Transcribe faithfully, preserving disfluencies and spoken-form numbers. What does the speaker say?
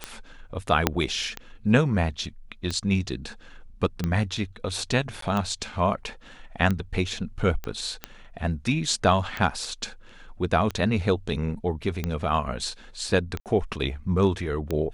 of thy wish. No magic is needed, but the magic of steadfast heart and the patient purpose, and these thou hast, without any helping or giving of ours, said the courtly Mouldier Wolf.